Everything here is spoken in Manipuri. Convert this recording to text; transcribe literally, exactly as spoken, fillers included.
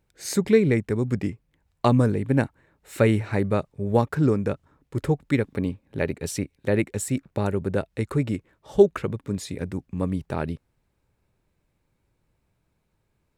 ꯁꯨꯛꯂꯩ ꯂꯩꯇꯕꯕꯨꯗꯤ ꯑꯃ ꯂꯩꯕꯅ ꯐꯩ ꯍꯥꯏꯕ ꯋꯥꯈꯜꯂꯣꯟꯗ ꯄꯨꯊꯣꯛꯄꯤꯔꯛꯄꯅꯤ ꯂꯥꯏꯔꯤꯛ ꯑꯁꯤ ꯂꯥꯏꯔꯤꯛ ꯑꯁꯤ ꯄꯥꯔꯨꯕꯗ ꯑꯩꯈꯣꯏꯒꯤ ꯍꯧꯈ꯭ꯔꯕ ꯄꯨꯟꯁꯤ ꯑꯗꯨ ꯃꯃꯤ ꯇꯥꯔꯤ꯫